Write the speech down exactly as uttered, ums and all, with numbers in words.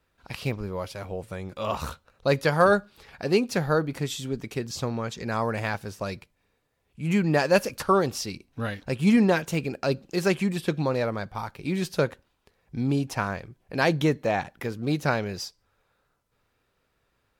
I can't believe I watched that whole thing. Ugh. Like, to her, I think to her, because she's with the kids so much, an hour and a half is like, you do not, that's a currency. Right. Like, you do not take an, like, it's like you just took money out of my pocket. You just took me time. And I get that, because me time is,